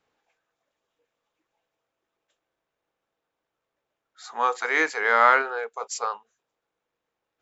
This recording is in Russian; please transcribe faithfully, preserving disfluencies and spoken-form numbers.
смотреть реальные пацаны